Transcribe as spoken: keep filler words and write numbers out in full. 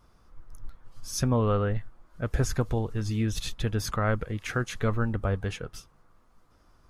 Similarly, "episcopal" is used to describe a church governed by bishops.